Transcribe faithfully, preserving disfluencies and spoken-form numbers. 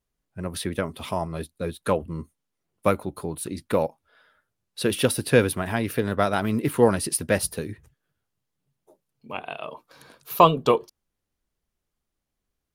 And obviously we don't want to harm those those golden vocal cords that he's got. So it's just the two of us, mate. How are you feeling about that? I mean, if we're honest, it's the best two. Wow. Funk Doctor